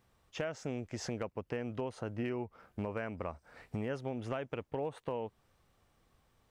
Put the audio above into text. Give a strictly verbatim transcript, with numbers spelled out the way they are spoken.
Česen, ki sem ga potem dosadil novembra. In jaz bom zdaj preprosto